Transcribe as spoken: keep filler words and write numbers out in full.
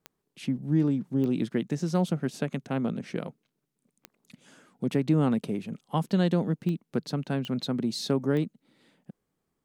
She really, really is great. This is also her second time on the show, which I do on occasion. Often I don't repeat, but sometimes when somebody's so great,